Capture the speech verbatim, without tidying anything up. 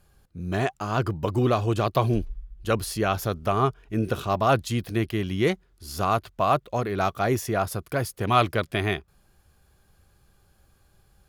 میں آگ بگولا ہو جاتا ہوں جب سیاست داں انتخابات جیتنے کے لیے ذات پات اور علاقائی سیاست کا استعمال کرتے ہیں۔